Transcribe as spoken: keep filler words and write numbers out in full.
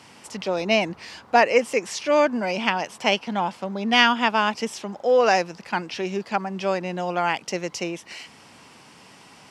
to join in. But it's extraordinary how it's taken off, and we now have artists from all over the country who come and join in all our activities.